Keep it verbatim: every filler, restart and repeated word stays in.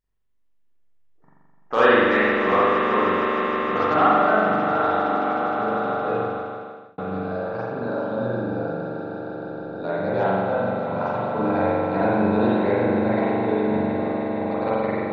طيب ماشي خلاص فل. بس انا عامة حاسس ان الافلام الاجنبي عامة كمان احسن في كل حاجة. يعني أنا بالنسبة لي الحاجات اللي نجحت فيلم وكانت جدا